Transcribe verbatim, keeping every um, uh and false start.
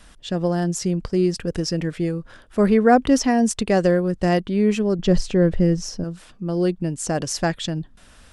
Chauvelin seemed pleased with his interview, for he rubbed his hands together with that usual gesture of his, of malignant satisfaction.